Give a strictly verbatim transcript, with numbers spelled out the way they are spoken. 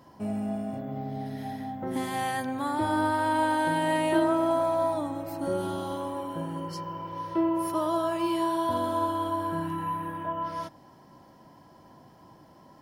And my overflows for your